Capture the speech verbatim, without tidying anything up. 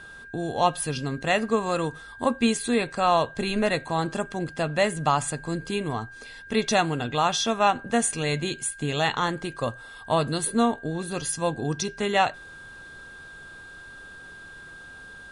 u opsežnom predgovoru opisuje kao primere kontrapunkta bez basa kontinua, pri čemu naglašava da sledi stile antiko, odnosno uzor svog učitelja